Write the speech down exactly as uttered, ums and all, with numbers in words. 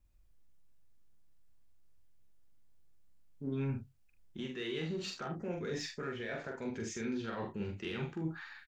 Sim. E daí a gente está com esse projeto acontecendo já há algum tempo.